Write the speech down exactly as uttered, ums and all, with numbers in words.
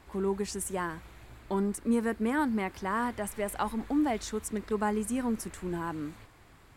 ökologisches Ja. Und mir wird mehr und mehr klar, dass wir es auch im Umweltschutz mit Globalisierung zu tun haben.